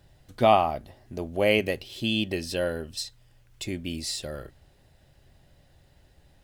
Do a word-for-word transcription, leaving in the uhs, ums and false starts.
God the way that he deserves to be served.